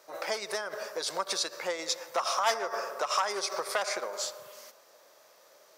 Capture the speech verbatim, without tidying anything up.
pay them as much as it pays the higher, the highest professionals.